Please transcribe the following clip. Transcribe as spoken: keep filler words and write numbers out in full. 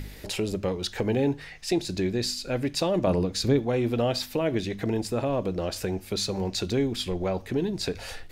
As the boat was coming in, it seems to do this every time by the looks of it. Wave a nice flag as you're coming into the harbour. Nice thing for someone to do, sort of welcoming into it.